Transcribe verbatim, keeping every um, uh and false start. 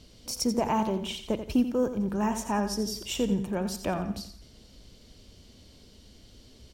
to the adage that people in glass houses shouldn't throw stones.